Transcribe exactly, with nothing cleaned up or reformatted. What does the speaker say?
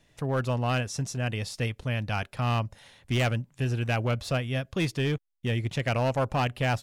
Afterwards online at cincinnati estate plan dot com. If you haven't visited that website yet, please do. Yeah, you can check out all of our podcasts.